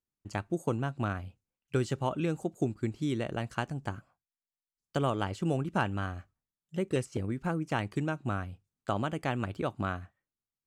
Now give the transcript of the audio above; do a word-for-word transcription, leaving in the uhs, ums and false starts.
จากผู้คนมากมายโดยเฉพาะเรื่องควบคุมพื้นที่และร้านค้าต่างๆตลอดหลายชั่วโมงที่ผ่านมาได้เกิดเสียงวิพากษ์วิจารณ์ขึ้นมากมายต่อมาตรการใหม่ที่ออกมา